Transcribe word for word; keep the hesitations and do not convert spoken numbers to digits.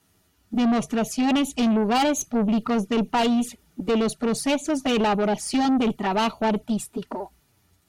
Demostraciones en lugares públicos del país de los procesos de elaboración del trabajo artístico.